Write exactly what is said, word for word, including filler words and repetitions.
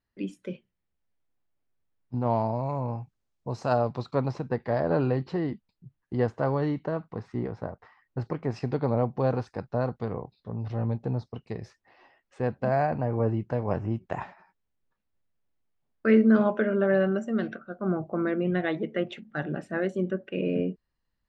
triste. No, o sea, pues cuando se te cae la leche y, y ya está aguadita, pues sí, o sea, es porque siento que no la puede rescatar, pero pues, realmente no es porque es- sea tan aguadita, aguadita. Pues no, pero la verdad no se me antoja como comerme una galleta y chuparla, ¿sabes? Siento que